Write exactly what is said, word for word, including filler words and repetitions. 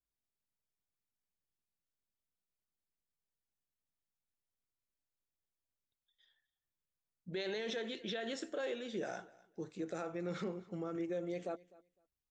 Belém eu já, di- já disse para ele já, porque eu tava vendo uma amiga minha que ela